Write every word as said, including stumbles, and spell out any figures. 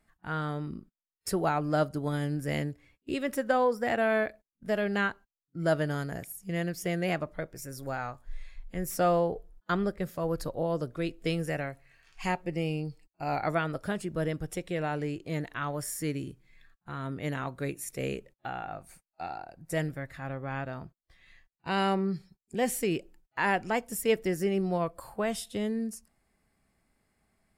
um, to our loved ones, and even to those that are that are not loving on us. You know what I'm saying? They have a purpose as well. And so I'm looking forward to all the great things that are happening uh, around the country, but in particularly in our city, um, in our great state of uh, Denver, Colorado. Um, let's see. I'd like to see if there's any more questions.